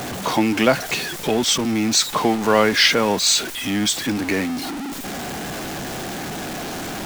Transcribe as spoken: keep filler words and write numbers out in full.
Konglak also means cowrie shells used in the game.